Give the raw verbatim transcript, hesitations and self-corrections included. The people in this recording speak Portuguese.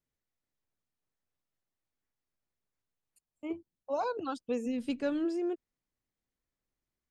Sim, claro, nós depois aí ficamos.